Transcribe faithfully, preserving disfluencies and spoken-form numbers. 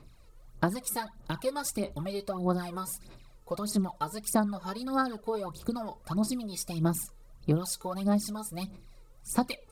あずきさん、明けましておめでとうございます。今年もあずきさんの張りのある声を聞くのを楽しみにしています。よろしくお願いしますね。さて、